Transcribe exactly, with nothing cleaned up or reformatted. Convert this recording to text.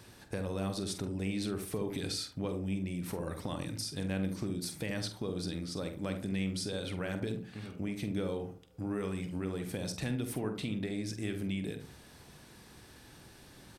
that allows us to laser focus what we need for our clients. And that includes fast closings, like like the name says, rapid. Mm-hmm. We can go really, really fast, ten to fourteen days if needed.